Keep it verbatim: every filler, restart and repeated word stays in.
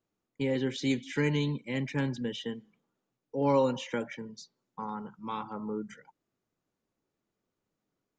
He has received training and transmission oral instructions on Mahamudra.